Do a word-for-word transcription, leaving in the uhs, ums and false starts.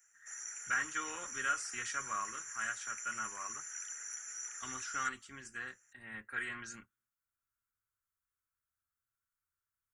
Bence o biraz yaşa bağlı, hayat şartlarına bağlı. Ama şu an ikimiz de e, kariyerimizin